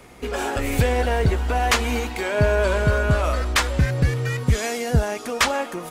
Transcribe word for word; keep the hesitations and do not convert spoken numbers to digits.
I feel on your body, girl.